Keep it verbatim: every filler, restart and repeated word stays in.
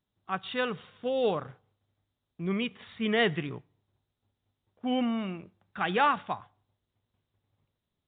acel for numit Sinedriu, cum Caiafa